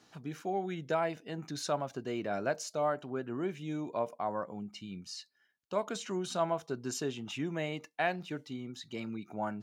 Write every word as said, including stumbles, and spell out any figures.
Before we dive into some of the data, let's start with a review of our own teams. Talk us through some of the decisions you made and your team's game week one